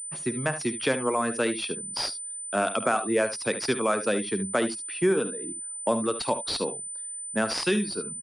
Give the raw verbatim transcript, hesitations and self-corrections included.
massive, massive generalizations uh, about the Aztec civilization based purely on Le Toxel. Now, Susan